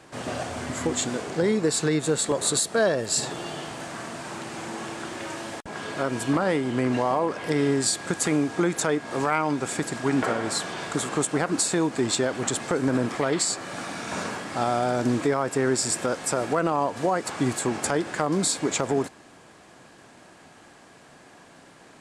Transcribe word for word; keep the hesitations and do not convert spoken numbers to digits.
Unfortunately, this leaves us lots of spares. And May, meanwhile, is putting blue tape around the fitted windows, because of course we haven't sealed these yet, we're just putting them in place. And the idea is, is that uh, when our white butyl tape comes, which I've ordered